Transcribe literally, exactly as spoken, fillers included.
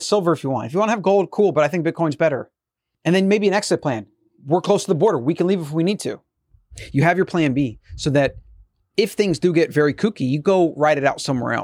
silver if you want. If you want to have gold, cool, but I think Bitcoin's better. And then maybe an exit plan. We're close to the border. We can leave if we need to. You have your plan B so that if things do get very kooky, you go ride it out somewhere else.